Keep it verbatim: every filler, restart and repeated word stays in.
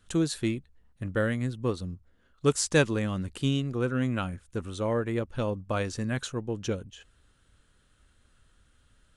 to his feet, and baring his bosom, looked steadily on the keen, glittering knife that was already upheld by his inexorable judge.